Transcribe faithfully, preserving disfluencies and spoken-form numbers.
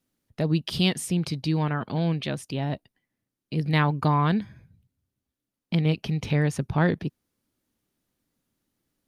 that we can't seem to do on our own just yet is now gone, and it can tear us apart.